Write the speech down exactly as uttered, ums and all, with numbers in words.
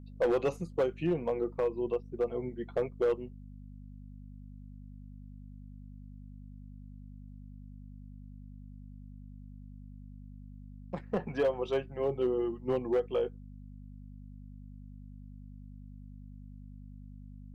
Aber das ist bei vielen Mangaka so, dass sie dann irgendwie krank werden. Die haben wahrscheinlich nur, eine, nur ein Work-Life.